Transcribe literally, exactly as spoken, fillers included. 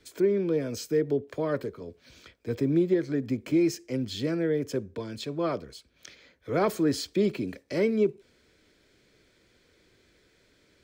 extremely unstable particle that immediately decays and generates a bunch of others. Roughly speaking, any